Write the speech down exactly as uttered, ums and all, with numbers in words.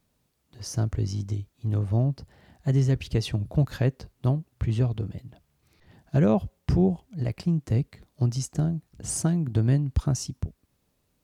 de simples idées innovantes à des applications concrètes dans plusieurs domaines. Alors, pour la clean tech, on distingue cinq domaines principaux.